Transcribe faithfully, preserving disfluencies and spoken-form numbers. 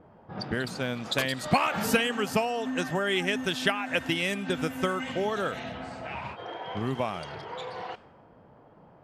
Pearson, same spot, same result as where he hit the shot at the end of the third quarter. Ruban.